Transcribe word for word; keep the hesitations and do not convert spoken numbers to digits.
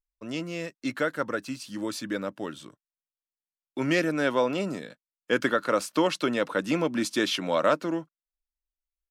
волнение и как обратить его себе на пользу. Умеренное волнение – это как раз то, что необходимо блестящему оратору,